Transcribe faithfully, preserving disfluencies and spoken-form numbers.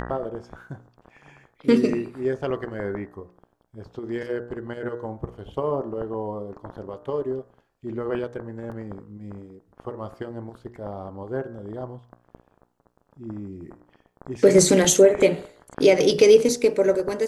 padres. y, y es a lo que me dedico. Estudié primero con un profesor, luego el conservatorio y luego ya terminé mi, mi formación en música moderna, digamos. Y, y Pues sí, es una suerte. Y, ad- y que dices que por lo que cuentas